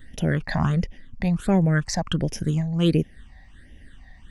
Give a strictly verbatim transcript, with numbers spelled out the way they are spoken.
kind, being far more acceptable to the young lady